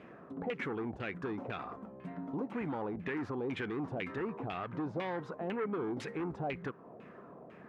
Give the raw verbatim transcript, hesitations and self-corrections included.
Petrol intake decarb. Liqui Moly diesel engine intake decarb dissolves and removes intake to